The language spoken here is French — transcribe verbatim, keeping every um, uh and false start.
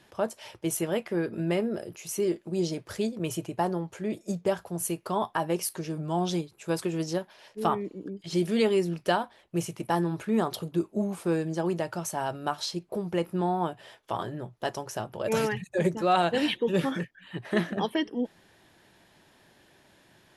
Prot. Mais c'est vrai que même, tu sais, oui, j'ai pris, mais c'était pas non plus hyper conséquent avec ce que je mangeais. Tu vois ce que je veux dire? Enfin, Mmh, mmh mh. j'ai vu les résultats, mais c'était pas non plus un truc de ouf, heu, me dire: «Oui d'accord, ça a marché complètement», heu, enfin non, pas tant que ça pour être Ouais, honnête ouais, c'est avec ça. toi, Bah oui, je je comprends. En fait, on